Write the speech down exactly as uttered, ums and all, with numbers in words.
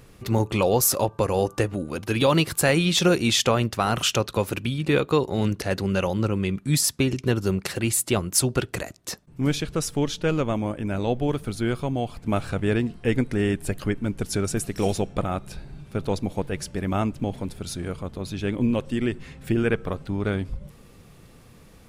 mal Glasapparate bauen. Der Janik Zeischer ist hier in die Werkstatt vorbeischauen und hat unter anderem mit dem Ausbildner, dem Christian Zuber, geredet. Man muss sich das vorstellen, wenn man in einem Labor Versuche macht, machen wir eigentlich das Equipment dazu, das heisst die Glasapparate, für das man Experimente machen und versuchen. Das ist und natürlich viele Reparaturen.